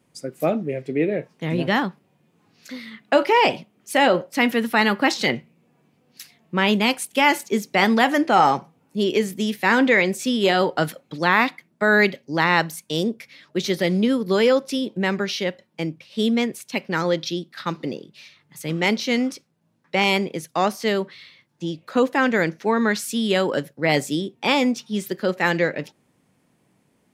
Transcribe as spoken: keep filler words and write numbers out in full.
It's like fun. We have to be there. There you yeah. go. Okay. So time for the final question. My next guest is Ben Leventhal. He is the founder and C E O of Blackbird Labs, Incorporated, which is a new loyalty, membership, and payments technology company. As I mentioned, Ben is also the co-founder and former C E O of Resy, and he's the co-founder of